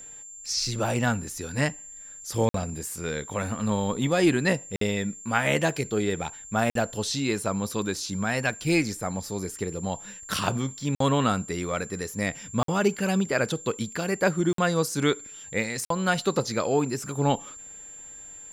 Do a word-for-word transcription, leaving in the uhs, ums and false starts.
芝居なんですよね。そうなんです。これあのいわゆるね、えー前田家といえば前田利家さんもそうですし、前田慶次さんもそうですけれども、歌舞伎者なんて言われてですね、周りから見たらちょっとイカれた振る舞いをする、えーそんな人たちが多いんですが、この